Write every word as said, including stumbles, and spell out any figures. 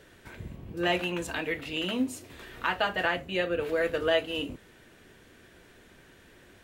leggings under jeans. I thought that I'd be able to wear the legging